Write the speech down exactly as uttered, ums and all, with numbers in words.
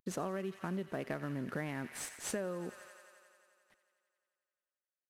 is already funded by government grants. So